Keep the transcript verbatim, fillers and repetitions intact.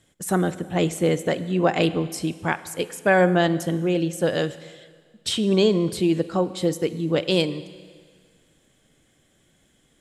some of the places that you were able to perhaps experiment and really sort of tune in to the cultures that you were in?